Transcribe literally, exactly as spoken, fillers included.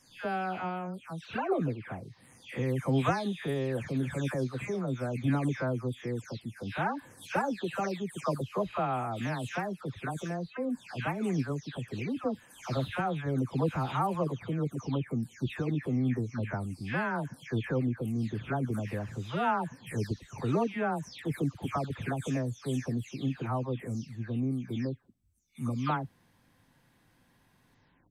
הכלל האמריקאי. כמובן שאחרי מלחמת האזרחים, אז הדינמיקה הזאת קצת השתנתה, ואז אפשר להגיד שכבר בסוף המאה ה-תשע עשרה, תחילת המאה ה-עשרים, עדיין אוניברסיטה של אליטות, אבל עכשיו מקומות ההרווארד הופכים להיות מקומות שיותר מתעניינים במדע המדינה, שיותר מתעניינים בכלל במדעי החברה, בפסיכולוגיה, יש גם תקופה בתחילת המאה ה-עשרים שהנשיאים של הרווארד הם גזענים באמת ממש